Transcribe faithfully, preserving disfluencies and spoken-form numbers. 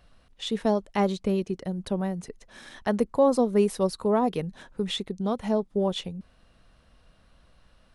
She felt agitated and tormented, and the cause of this was Kuragin, whom she could not help watching.